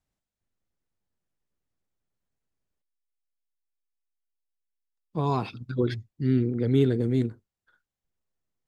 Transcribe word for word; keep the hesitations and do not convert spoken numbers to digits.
اه الحمد لله. امم جميله جميله.